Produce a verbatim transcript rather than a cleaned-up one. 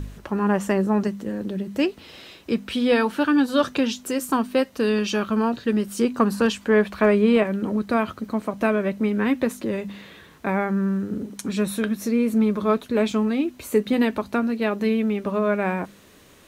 pendant la saison de, de l'été. Et puis, euh, au fur et à mesure que je tisse, en fait, euh, je remonte le métier. Comme ça, je peux travailler à une hauteur confortable avec mes mains parce que euh, je surutilise mes bras toute la journée. Puis, c'est bien important de garder mes bras à la,